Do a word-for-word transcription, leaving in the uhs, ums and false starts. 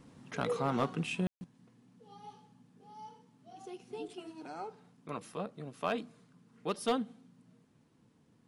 Trying to climb up and shit? He's like, thank you. You wanna fuck? You wanna fight? What, son?